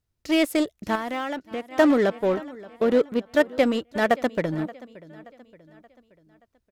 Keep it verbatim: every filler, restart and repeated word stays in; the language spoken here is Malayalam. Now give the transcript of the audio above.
പാൻക്രിയസിൽ ധാരാളം രക്തമുള്ളപ്പോൾ ഒരു വിട്രെക്ടമി നടത്തപ്പെടുന്നു.